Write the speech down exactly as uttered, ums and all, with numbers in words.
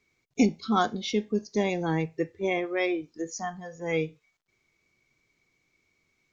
In partnership with Daylight, the pair raised the San Jose